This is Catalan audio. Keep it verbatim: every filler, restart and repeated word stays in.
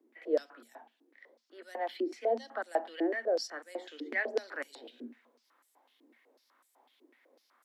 d'Etiòpia i beneficiada per l'aturada dels serveis socials del règim.